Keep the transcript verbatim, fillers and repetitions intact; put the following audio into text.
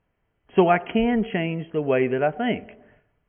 So I can change the way that I think.